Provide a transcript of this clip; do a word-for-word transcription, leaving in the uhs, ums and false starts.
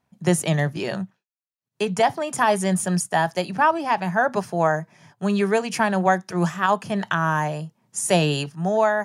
this interview. It definitely ties in some stuff that you probably haven't heard before when you're really trying to work through how can I save more?